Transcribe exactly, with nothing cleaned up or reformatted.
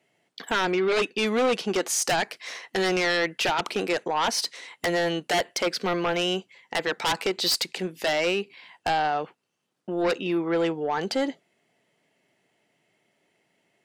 Um, you really you really can get stuck, and then your job can get lost, and then that takes more money out of your pocket just to convey uh, what you really wanted.